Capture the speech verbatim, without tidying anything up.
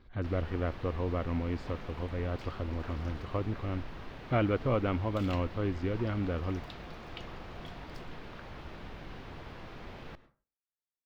از برخی رفتارها و برنامه‌های استارتاپ‌ها و یا حتی خدمات آنها انتقاد می‌کنند و البته آدم‌ها و نهادهای زیادی هم در حال